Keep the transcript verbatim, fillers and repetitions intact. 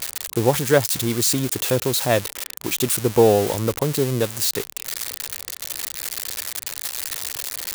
With what address did he receive the turtle's head, which did for the ball on the pointed end of the stick?